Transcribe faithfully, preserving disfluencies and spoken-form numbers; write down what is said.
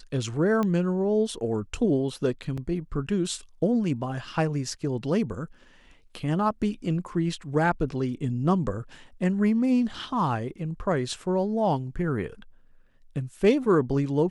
as rare minerals or tools that can be produced only by highly skilled labor, cannot be increased rapidly in number and remain high in price for a long period, and favorably located